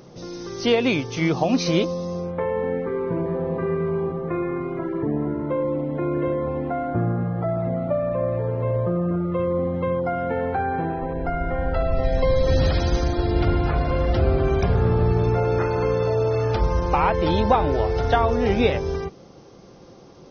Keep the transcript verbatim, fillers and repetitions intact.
接力举红旗。拔笛忘我朝日月。